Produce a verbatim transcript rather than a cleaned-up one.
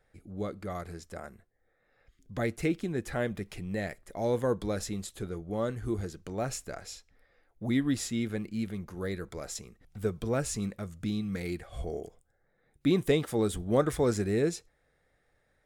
what God has done. By taking the time to connect all of our blessings to the one who has blessed us, we receive an even greater blessing, the blessing of being made whole. Being thankful, as wonderful as it is,